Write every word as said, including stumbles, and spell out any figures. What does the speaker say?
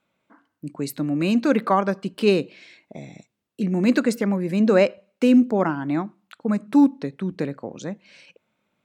In questo momento ricordati che eh, il momento che stiamo vivendo è temporaneo, come tutte, tutte le cose,